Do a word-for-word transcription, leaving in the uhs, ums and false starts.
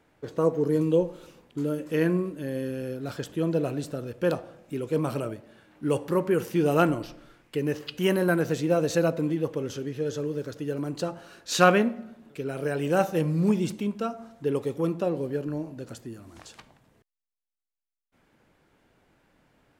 que está ocurriendo en eh, la gestión de las listas de espera. Y lo que es más grave, los propios ciudadanos que tienen la necesidad de ser atendidos por el Servicio de Salud de Castilla-La Mancha saben que la realidad es muy distinta de lo que cuenta el Gobierno de Castilla-La Mancha.